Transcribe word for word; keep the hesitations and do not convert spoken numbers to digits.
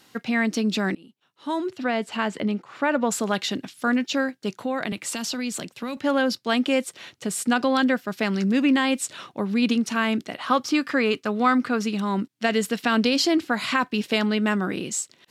your parenting journey. Home Threads has an incredible selection of furniture, decor, and accessories like throw pillows, blankets to snuggle under for family movie nights or reading time that helps you create the warm, cozy home that is the foundation for happy family memories.